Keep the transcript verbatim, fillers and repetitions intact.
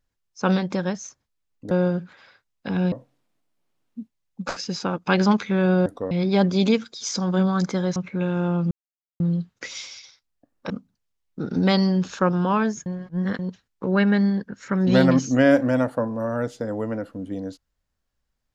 Ça m'intéresse. Heu heu, donc c'est ça. Par exemple, heu, D'accord. il y a des livres qui sont vraiment intéressants, le, mmh, Men from Mars and Women from Men are, Venus. men, men are from Mars and women are from Venus.